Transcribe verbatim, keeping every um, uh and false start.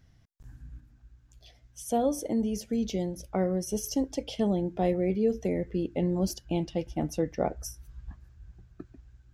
Cells in these regions are resistant to killing by radiotherapy and most anti-cancer drugs.